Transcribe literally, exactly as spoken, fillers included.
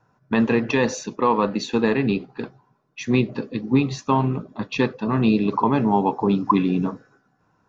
Mentre Jess prova a dissuadere Nick, Schmidt e Winston accettano Neil come nuovo coinquilino.